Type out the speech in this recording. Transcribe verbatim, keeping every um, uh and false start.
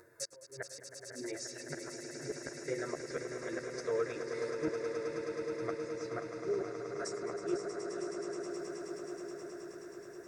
Hindi na mag-story ng story. Mas makina, mas makina.